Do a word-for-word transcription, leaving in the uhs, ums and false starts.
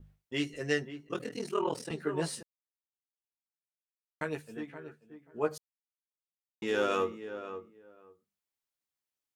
And then look at these little synchronicities. Trying to figure what's the uh,